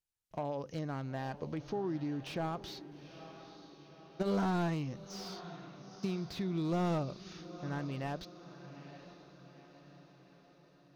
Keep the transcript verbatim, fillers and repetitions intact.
all in on that. But before we do, Chops, the Lions seem to love, and I mean absolutely